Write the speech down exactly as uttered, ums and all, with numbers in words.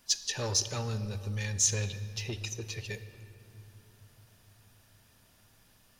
tells Ellen that the man said, "Take the ticket."